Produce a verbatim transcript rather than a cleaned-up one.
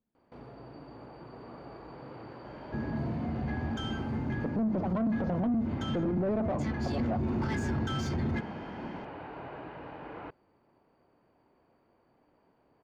Pesangon, pesangon, sebelum bayar apa? Apa enggak?